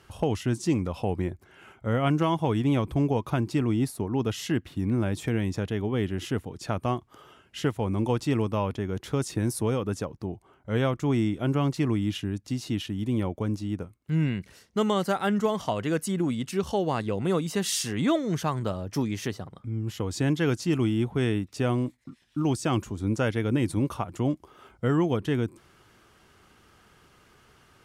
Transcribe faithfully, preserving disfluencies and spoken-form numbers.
后视镜的后面，而安装后一定要通过看记录仪所录的视频来确认一下这个位置是否恰当，是否能够记录到这个车前所有的角度，而要注意安装记录仪时机器是一定要关机的。嗯，那么在安装好这个记录仪之后啊，有没有一些使用上的注意事项呢？嗯，首先这个记录仪会将录像储存在这个内存卡中，而如果这个